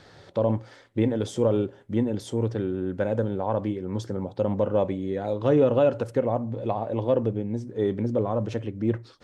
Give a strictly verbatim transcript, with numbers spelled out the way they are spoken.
محترم، بينقل الصوره بينقل صوره البني ادم العربي المسلم المحترم بره، بيغير غير تفكير العرب الع- الغرب بالنسبه بالنسبه للعرب بشكل كبير.